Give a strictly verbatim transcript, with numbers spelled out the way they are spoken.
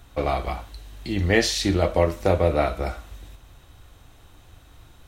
lava, i més si la porta badada.